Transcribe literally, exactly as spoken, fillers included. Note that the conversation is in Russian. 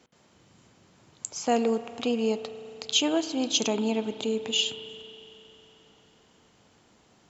салют привет ты чего с вечера нервы трепишь